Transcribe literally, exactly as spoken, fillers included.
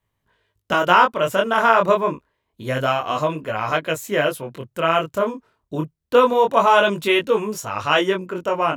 तदा प्रसन्नः अभवं यदा अहं ग्राहकस्य स्वपुत्रार्थम् उत्तमोपहारं चेतुं साहाय्यं कृतवान्।